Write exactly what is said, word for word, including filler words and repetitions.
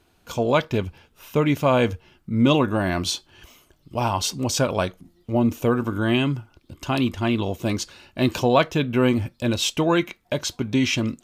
collective thirty-five milligrams. Wow, what's that, like one third of a gram? Tiny, tiny little things. And collected during an historic expedition